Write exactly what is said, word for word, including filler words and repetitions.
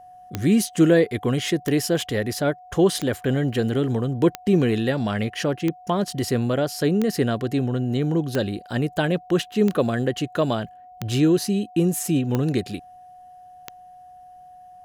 वीस जुलय एकुणीसशें त्रेसष्ठ ह्या दिसा ठोस लेफ्टनंट जनरल म्हणून बडटी मेळिल्ल्या माणेकशॉची पांच डिसेंबरा सैन्य सेनापती म्हणून नेमणूक जाली आनी ताणें पश्चीम कमांडाची कमान, जी ओ सी इन सी म्हणून घेतली.